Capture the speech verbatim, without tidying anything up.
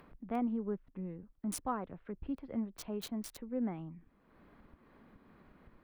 Then he withdrew, in spite of repeated invitations to remain.